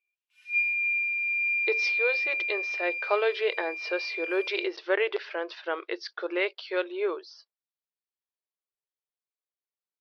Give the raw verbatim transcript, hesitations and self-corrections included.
Its usage in psychology and sociology is very different from its colloquial use.